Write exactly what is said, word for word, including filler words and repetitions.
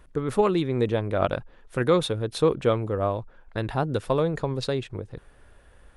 But before leaving the Jangada, Fregoso had sought Joam Garral and had the following conversation with him.